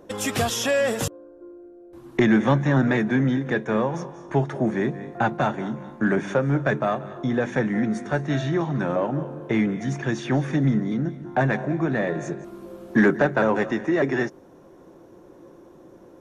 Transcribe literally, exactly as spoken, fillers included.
Et le vingt et un mai deux mille quatorze, pour trouver, à Paris, le fameux papa, il a fallu une stratégie hors norme et une discrétion féminine à la congolaise. Le papa aurait été agressé.